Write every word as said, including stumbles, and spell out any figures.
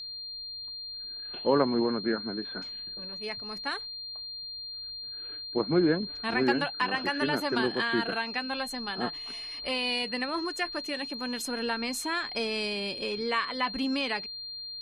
Hola, muy buenos días, Melissa. Buenos días, ¿cómo está? Pues muy bien. Arrancando, muy bien. arrancando, la, semana, arrancando la semana. Ah. Eh, tenemos muchas cuestiones que poner sobre la mesa. Eh, eh, la, la primera...